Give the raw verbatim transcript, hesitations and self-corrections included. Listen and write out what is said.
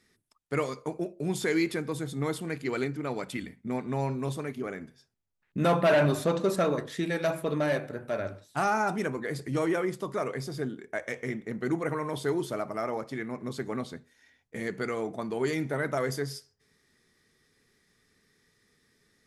Pero u- un ceviche entonces no es un equivalente a un aguachile. No, no, no son equivalentes. No, para nosotros aguachile es la forma de prepararlos. Ah, mira, porque es- yo había visto, claro, ese es el. eh, eh, En, en Perú, por ejemplo, no se usa la palabra aguachile, no, no se conoce. Eh, pero cuando voy a internet a veces